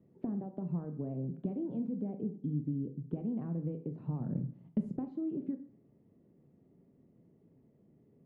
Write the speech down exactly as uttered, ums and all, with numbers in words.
Found out the hard way. Getting into debt is easy. Getting out of it is hard, especially if you're